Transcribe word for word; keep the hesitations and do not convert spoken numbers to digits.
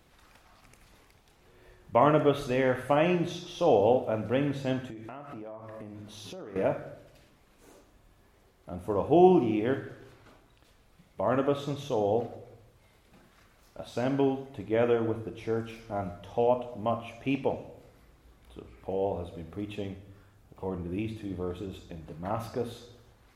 Barnabas there finds Saul and brings him to Antioch in Syria. And for a whole year, Barnabas and Saul assembled together with the church and taught much people. So Paul has been preaching, according to these two verses, in Damascus